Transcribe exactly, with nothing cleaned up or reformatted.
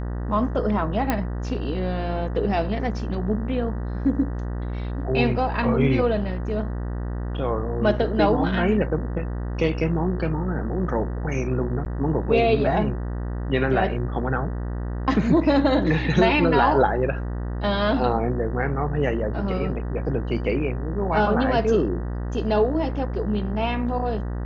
Món tự hào nhất à? Chị ờ, tự hào nhất là chị nấu bún riêu. Em Ui, có ăn bún riêu ơi, lần nào chưa? trời Mà ơi, tự cái nấu mà món đấy ăn là cái cái cái cái món cái món là món ruột của em luôn đó, món ruột của ghê em, má vậy. em. Cho nên là Trời. em không có nấu. Má em Nó lạ nấu. lạ vậy đó. À, Ờ, em được má em nói phải giờ giờ chị chỉ em ừ. đi, giờ cái được chị chỉ em nó quá có ờ, nhưng lạ mà chị chứ. chị nấu hay theo kiểu miền Nam thôi.